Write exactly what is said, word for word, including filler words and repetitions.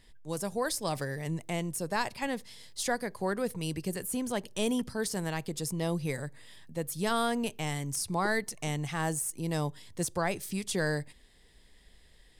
was a horse lover. And, and so that kind of struck a chord with me, because it seems like any person that I could just know here that's young and smart and has, you know, this bright future,